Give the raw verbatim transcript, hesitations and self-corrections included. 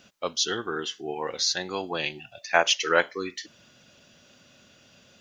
Observers wore a single wing attached directly to